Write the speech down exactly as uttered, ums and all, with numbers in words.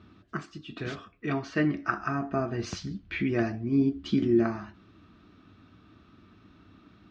instituteur et enseigne à Haapavesi puis à Nihitila.